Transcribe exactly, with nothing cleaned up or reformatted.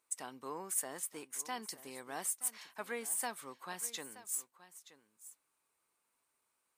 Istanbul says the extent of the arrests have raised several questions.